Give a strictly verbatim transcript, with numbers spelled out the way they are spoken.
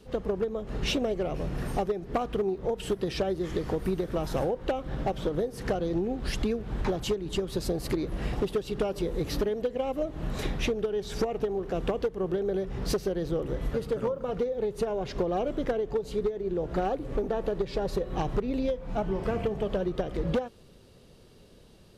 Problemă și mai gravă. Avem patru mii opt sute șaizeci de copii de clasa a opta, absolvenți, care nu știu la ce liceu să se înscrie. Este o situație extrem de gravă și îmi doresc foarte mult ca toate problemele să se rezolve. Este vorba de rețeaua școlară pe care consilierii locali, în data de șase aprilie, a blocat-o în totalitate. De